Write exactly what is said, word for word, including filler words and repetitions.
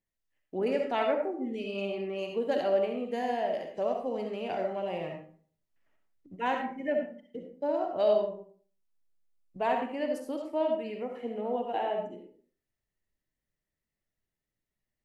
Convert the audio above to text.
وهي بتعرفه ان ان جوزها الاولاني ده توفى وان هي ارمله يعني. بعد كده بالصدفه اه بعد كده بالصدفه بيروح ان هو بقى.